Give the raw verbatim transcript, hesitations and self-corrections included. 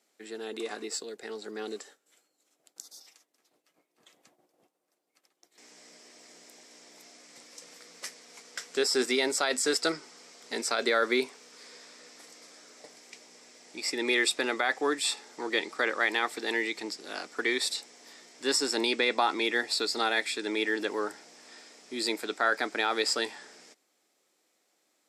Gives you an idea how these solar panels are mounted. This is the inside system, inside the R V. You see the meter spinning backwards. We're getting credit right now for the energy uh, produced. This is an eBay bought meter, so it's not actually the meter that we're using for the power company, obviously.